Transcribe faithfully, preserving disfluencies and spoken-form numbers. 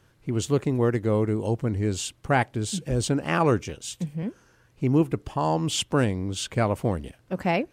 He was looking where to go to open his practice as an allergist. Mm-hmm. He moved to Palm Springs, California. Okay.